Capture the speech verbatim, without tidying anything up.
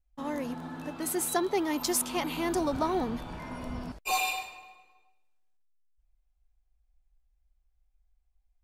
Sorry, but this is something I just can't handle alone.